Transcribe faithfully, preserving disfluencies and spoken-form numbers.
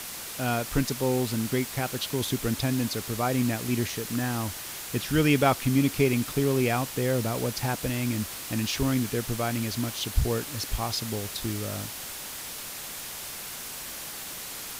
uh, principals and great Catholic school superintendents are providing that leadership now. It's really about communicating clearly out there about what's happening and, and ensuring that they're providing as much support as possible to uh,